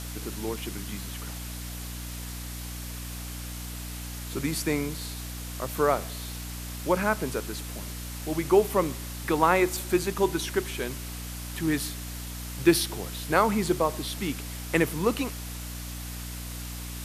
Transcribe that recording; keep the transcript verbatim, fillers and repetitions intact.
but to the lordship of Jesus Christ. So these things are for us. What happens at this point? Well, we go from Goliath's physical description to his discourse. Now he's about to speak. And if looking